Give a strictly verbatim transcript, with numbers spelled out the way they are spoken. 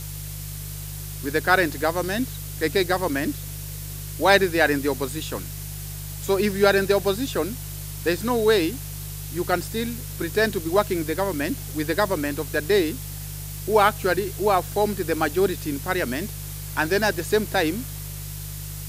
with the current government, K K government, while they are in the opposition. So if you are in the opposition, there is no way you can still pretend to be working in the government with the government of the day who actually who have formed the majority in parliament, and then at the same time